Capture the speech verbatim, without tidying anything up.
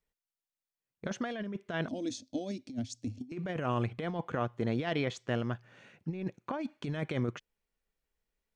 Jos meillä nimittäin olisi oikeasti liberaali demokraattinen järjestelmä, niin kaikki näkemykset